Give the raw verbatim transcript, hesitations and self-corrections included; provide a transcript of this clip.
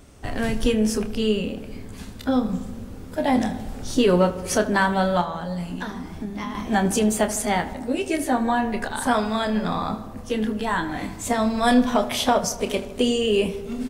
เลยกินสุกี้เออก็ได้นะหิวแบบสดน้ำร้อนๆอะไรอย่างเงี้ยได้น้ำจิ้มแซ่บๆอุ้ยกินแซลมอนดีกว่าแซลมอนเนาะกินทุกอย่างเลยแซลมอนพอกช็อปสปาเกตตี้